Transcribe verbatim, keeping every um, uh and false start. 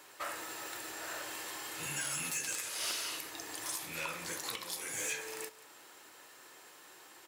なんでだよ。なんでこの俺が。